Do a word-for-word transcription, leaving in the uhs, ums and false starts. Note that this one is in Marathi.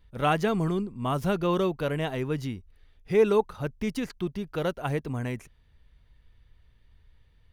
राजा म्हणून माझा गौरव करण्याऐवजी हे लोक हत्तीची स्तुती करत आहेत म्हणायचे.